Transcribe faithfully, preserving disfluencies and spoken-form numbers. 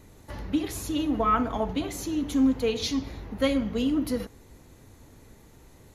B R C A one or B R C A two mutation, they will develop